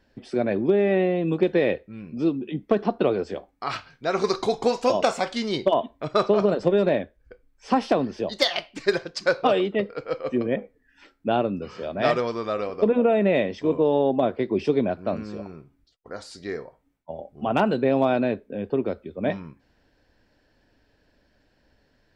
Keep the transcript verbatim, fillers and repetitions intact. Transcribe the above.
リプスがね、上向けて、ずいっぱい立ってるわけですよ。うん、あ、なるほど。ここ取った先に。そう。そうするとね、それをね、刺しちゃうんですよ。いてってなっちゃう。あ、いてっていうね、なるんですよね。なるほど、なるほど。それぐらいね、仕事を、まあ結構一生懸命やったんですよ。うん。これはすげえわ。まあなんで電話ね、取るかっていうとね、うん